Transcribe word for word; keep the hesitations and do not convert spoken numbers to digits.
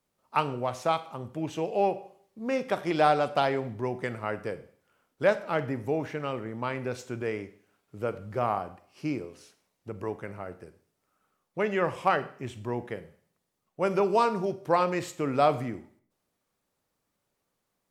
ang wasak ang puso o may kakilala tayong broken-hearted. Let our devotional remind us today that God heals the broken-hearted. When your heart is broken, when the one who promised to love you